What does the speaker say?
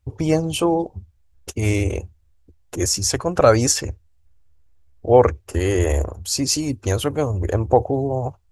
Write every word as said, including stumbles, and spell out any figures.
Pienso que, que sí se contradice, porque sí, sí, pienso que es un poco